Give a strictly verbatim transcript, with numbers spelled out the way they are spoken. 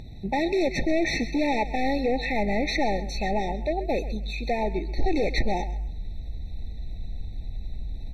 本班列车是第二班由海南省前往东北地区的旅客列车。